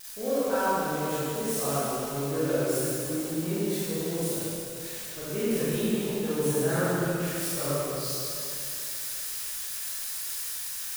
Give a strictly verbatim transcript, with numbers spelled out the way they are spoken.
Und Atemmanagement ist algo poderoso, porque ninguém desconhece. Mas dentro de mim, eu não